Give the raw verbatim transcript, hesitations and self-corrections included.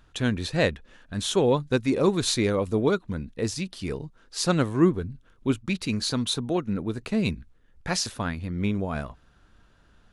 turned his head, and saw that the overseer of the workmen, Ezekiel, son of Reuben, was beating some subordinate with a cane, pacifying him meanwhile.